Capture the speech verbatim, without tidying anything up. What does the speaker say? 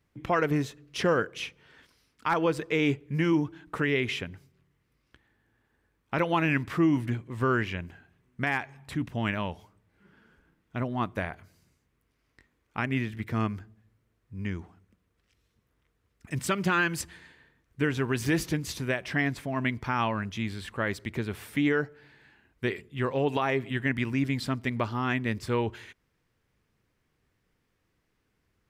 part of his church. I was a new creation. I don't want an improved version, Matt two point oh. I don't want that. I needed to become new. And sometimes there's a resistance to that transforming power in Jesus Christ because of fear that your old life, you're going to be leaving something behind. And so